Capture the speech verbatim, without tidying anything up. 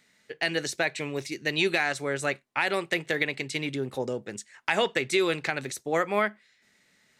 end of the spectrum with you, than you guys, whereas like I don't think they're going to continue doing cold opens. I hope they do and kind of explore it more.